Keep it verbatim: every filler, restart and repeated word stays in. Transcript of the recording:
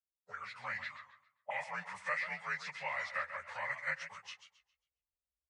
Where's Granger? Offering professional-grade supplies backed by product experts.